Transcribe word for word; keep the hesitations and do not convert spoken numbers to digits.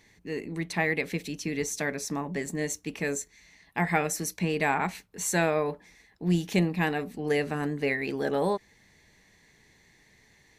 retired at fifty-two to start a small business because our house was paid off. So we can kind of live on very little.